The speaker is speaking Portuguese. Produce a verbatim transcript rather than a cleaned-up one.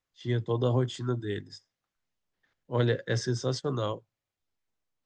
Tinha toda a rotina deles. Olha, é sensacional.